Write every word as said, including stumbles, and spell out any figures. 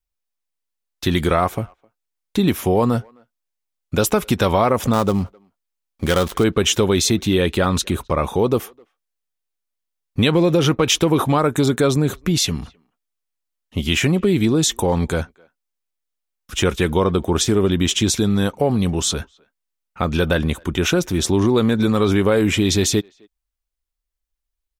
телеграфа, телефона, доставки товаров на дом, городской почтовой сети и океанских пароходов. Не было даже почтовых марок и заказных писем. Еще не появилась конка. В черте города курсировали бесчисленные омнибусы, а для дальних путешествий служила медленно развивающаяся сеть.